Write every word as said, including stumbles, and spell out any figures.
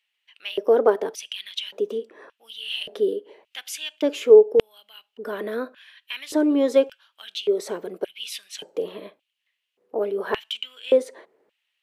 मैं एक और बात आपसे कहना चाहती थी, वो ये है कि तब से अब तक शो को अब आप गाना अमेज़न म्यूज़िक और जियो सावन पर भी सुन सकते हैं। All you have to do is